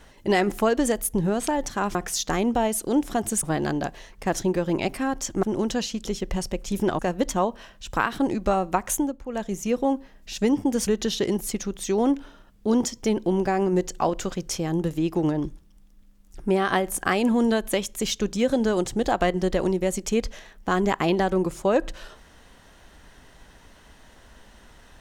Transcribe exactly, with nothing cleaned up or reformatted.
In einem vollbesetzten Hörsaal traf Max Steinbeiß und Franziska aufeinander. Katrin Göring-Eckardt machten unterschiedliche Perspektiven auf Wittau, sprachen über wachsende Polarisierung, schwindende politische Institutionen und den Umgang mit autoritären Bewegungen. Mehr als hundertsechzig Studierende und Mitarbeitende der Universität waren der Einladung gefolgt.